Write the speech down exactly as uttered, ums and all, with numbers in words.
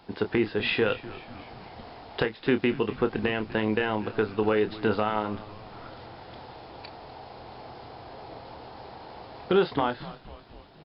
It's a piece of shit. It takes two people to put the damn thing down because of the way it's designed. But it's nice.